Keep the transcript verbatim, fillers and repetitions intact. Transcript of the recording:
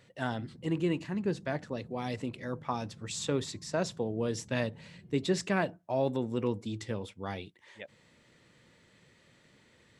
Um, and again, it kind of goes back to like why I think AirPods were so successful was that they just got all the little details right. Yep.